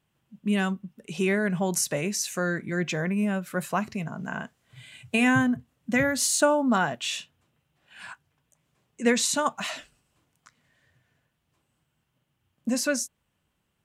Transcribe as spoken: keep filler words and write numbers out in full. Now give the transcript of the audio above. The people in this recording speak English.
you know, here and hold space for your journey of reflecting on that. And there's so much, there's so, this was